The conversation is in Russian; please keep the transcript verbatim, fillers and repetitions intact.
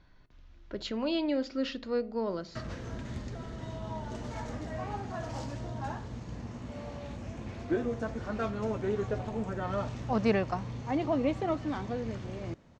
Почему я не услышу твой голос? 어디를 가? 아니 거기 레스토랑 없으면 안 가도 되지.